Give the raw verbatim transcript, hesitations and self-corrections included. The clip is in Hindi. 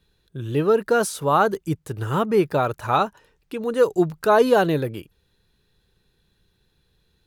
लिवर का स्वाद इतना बेकार था कि मुझे उबकाई आने लगी।